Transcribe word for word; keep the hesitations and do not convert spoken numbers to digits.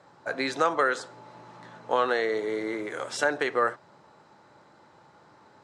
these numbers on a sandpaper